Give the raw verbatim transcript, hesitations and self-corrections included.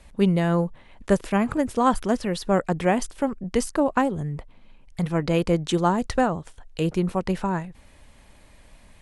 We know that Franklin's last letters were addressed from Disko Island and were dated July twelfth, eighteen forty-five.